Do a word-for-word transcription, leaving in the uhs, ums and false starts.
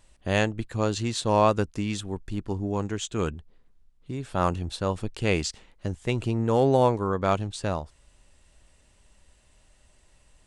and because he saw that these were people who understood, he found himself a case, and thinking no longer about himself.